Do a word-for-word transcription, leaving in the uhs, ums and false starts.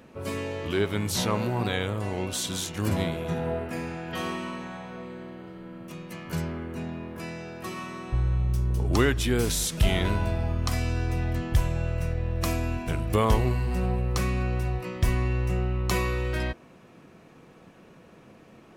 living someone else's dream. We're just skin and bone.